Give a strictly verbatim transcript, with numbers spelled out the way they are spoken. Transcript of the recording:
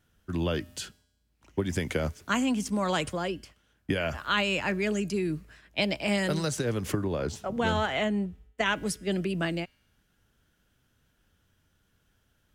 or light? What do you think, Kath? I think it's more like light. Yeah. I, I really do. And and unless they haven't fertilized. Well, then. And that was going to be my next.